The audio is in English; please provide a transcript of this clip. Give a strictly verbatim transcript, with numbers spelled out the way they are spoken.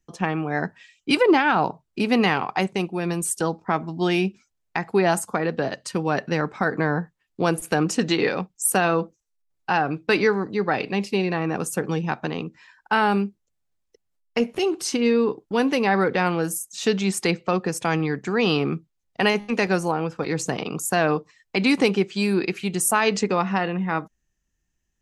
time where even now, even now, I think women still probably acquiesce quite a bit to what their partner wants them to do. So, um, but you're, you're right. nineteen eighty-nine, that was certainly happening. Um, I think too, one thing I wrote down was, should you stay focused on your dream? And I think that goes along with what you're saying. So I do think if you, if you decide to go ahead and have